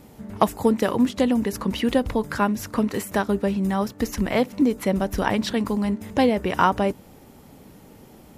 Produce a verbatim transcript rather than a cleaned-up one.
Aufgrund der Umstellung des Computerprogramms kommt es darüber hinaus bis zum elften Dezember zu Einschränkungen bei der Bearbeitung